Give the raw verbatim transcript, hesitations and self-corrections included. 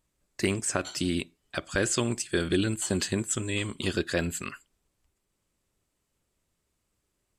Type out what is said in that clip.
Allerdings hat die Erpressung, die wir willens sind hinzunehmen, ihre Grenzen.